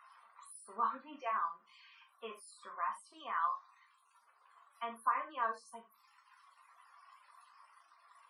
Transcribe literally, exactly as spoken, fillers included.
slowed me down. It stressed me out. And finally I was just like,